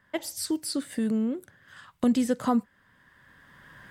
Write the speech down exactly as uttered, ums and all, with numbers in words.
selbst zuzufügen und diese Kom